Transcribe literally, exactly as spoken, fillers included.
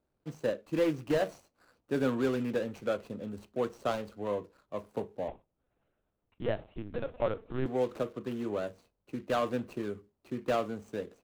Mindset. Today's guest, they're going to really need an introduction in the sports science world of football. Yes, he's been a part of three World Cups with the U S, two thousand two, two thousand six,